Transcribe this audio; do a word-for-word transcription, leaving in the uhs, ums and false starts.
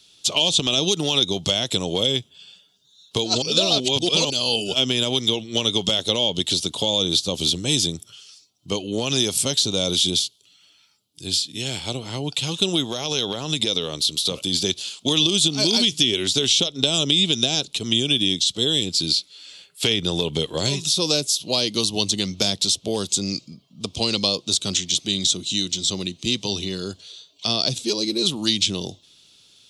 it's awesome, and I wouldn't want to go back in a way. But one, no, I don't, I don't, no. I mean, I wouldn't go, want to go back at all because the quality of the stuff is amazing. But one of the effects of that is just, is yeah. How do how how can we rally around together on some stuff these days? We're losing movie I, I, theaters; they're shutting down. I mean, even that community experience is fading a little bit, right? So that's why it goes once again back to sports and the point about this country just being so huge and so many people here. Uh, I feel like it is regional.